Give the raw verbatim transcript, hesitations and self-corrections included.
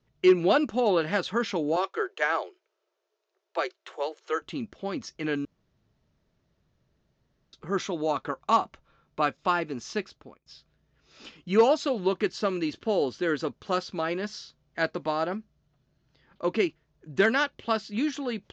In one poll, it has Herschel Walker down by twelve, thirteen points. In a Herschel Walker up by five and six points. You also look at some of these polls. There's a plus minus at the bottom. Okay, they're not plus. Usually